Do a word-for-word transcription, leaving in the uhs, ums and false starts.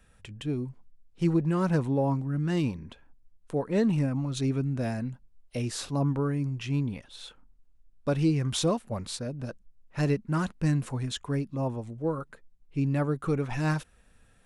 to do, he would not have long remained, for in him was even then a slumbering genius. But he himself once said that had it not been for his great love of work, he never could have half